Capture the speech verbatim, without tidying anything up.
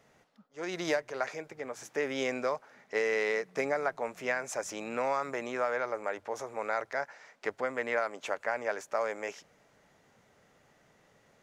Yo diría que la gente que nos esté viendo eh, tengan la confianza, si no han venido a ver a las mariposas monarca, que pueden venir a Michoacán y al Estado de México.